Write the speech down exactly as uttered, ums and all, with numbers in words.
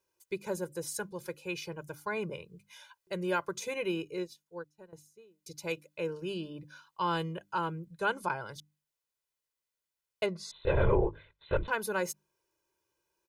because of the simplification of the framing. And the opportunity is for Tennessee to take a lead on um, gun violence. And so sometimes when I